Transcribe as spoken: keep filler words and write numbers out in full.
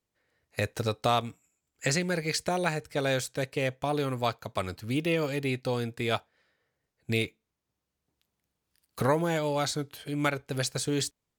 Että tota, esimerkiksi tällä hetkellä, jos tekee paljon vaikkapa nyt videoeditointia, niin Chrome O S nyt ymmärrettävistä syistä